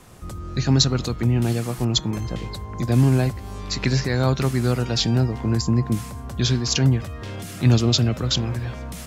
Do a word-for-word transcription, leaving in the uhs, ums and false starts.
Déjame saber tu opinión allá abajo en los comentarios y dame un like si quieres que haga otro video relacionado con este enigma. Yo soy The Stranger y nos vemos en el próximo video.